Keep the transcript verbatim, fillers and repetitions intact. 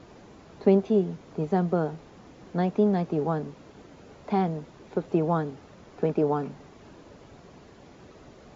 twenty December nineteen ninety-one, ten fifty-one twenty-one.